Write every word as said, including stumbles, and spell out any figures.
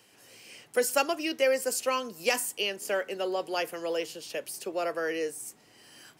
For some of you, there is a strong yes answer in the love life and relationships to whatever it is.